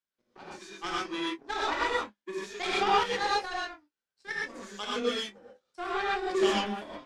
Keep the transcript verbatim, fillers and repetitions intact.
This is unbelievable. No, I don't know. This is unbelievable. Circles. Unbelievable. Someone